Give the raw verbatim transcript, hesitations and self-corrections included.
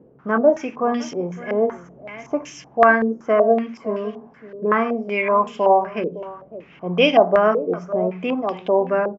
Number sequence is S six one seven two nine zero four H and date of birth is nineteenth October